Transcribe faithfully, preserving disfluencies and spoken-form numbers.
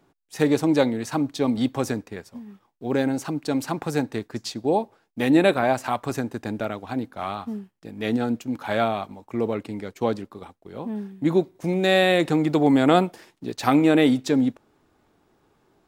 세계 성장률이 삼 점 이 퍼센트에서 음. 올해는 삼 점 삼 퍼센트에 그치고 내년에 가야 사 퍼센트 된다라고 하니까 음. 이제 내년쯤 가야 뭐 글로벌 경기가 좋아질 것 같고요. 음. 미국 국내 경기도 보면은 이제 작년에 이 점 이